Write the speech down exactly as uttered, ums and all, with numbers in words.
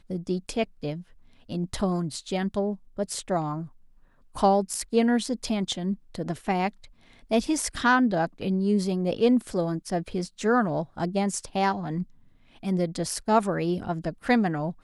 the detective, in tones gentle but strong, called Skinner's attention to the fact that his conduct in using the influence of his journal against Hallen and the discovery of the criminal